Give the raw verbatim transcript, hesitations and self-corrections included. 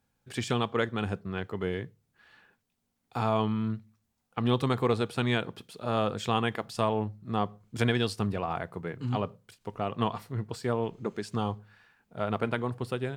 přišel na projekt Manhattan, jakoby. Um, a měl tom jako rozepsaný uh, článek a psal na, že nevěděl, co tam dělá, jakoby, mm. ale předpokládal, no a posílal dopis na, na Pentagon v podstatě